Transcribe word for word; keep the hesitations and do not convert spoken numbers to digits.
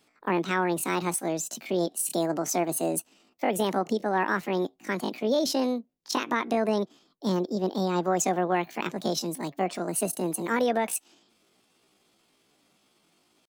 are empowering side hustlers to create scalable services. For example, people are offering content creation, chatbot building, and even A I voiceover work for applications like virtual assistants and audiobooks.